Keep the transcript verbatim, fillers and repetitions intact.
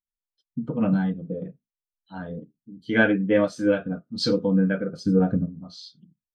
ところはないので、はい。気軽に電話しづらくな仕事の連絡とかしづらくなりますし。